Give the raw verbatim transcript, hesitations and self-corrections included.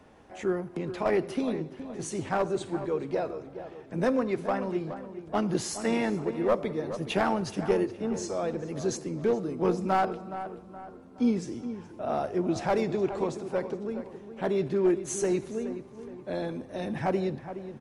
the entire team to see how this would go together. And then when you finally understand what you're up against, the challenge to get it inside of an existing building was not easy. Uh, it was how do you do it cost effectively? How do you do it safely? And, and how do you